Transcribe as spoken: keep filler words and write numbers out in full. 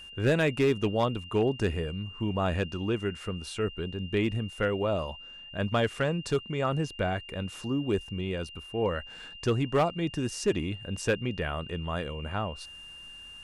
Then I gave the wand of gold to him whom I had delivered from the serpent, and bade him farewell. And my friend took me on his back, and flew with me as before, till he brought me to the city, and set me down in my own house.